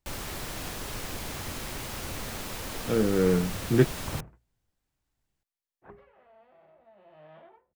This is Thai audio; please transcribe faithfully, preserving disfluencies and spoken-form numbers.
เออนึก